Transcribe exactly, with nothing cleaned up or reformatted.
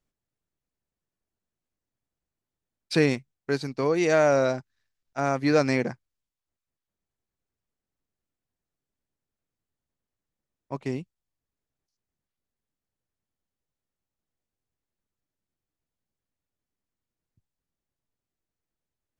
Sí, presentó hoy a, a Viuda Negra. Ok.